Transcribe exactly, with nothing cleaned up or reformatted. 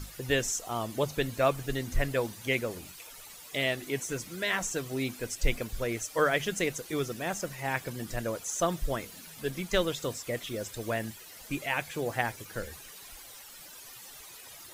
this um, what's been dubbed the Nintendo Giga Leak. And it's this massive leak that's taken place, or I should say it's, it was a massive hack of Nintendo at some point. The details are still sketchy as to when the actual hack occurred.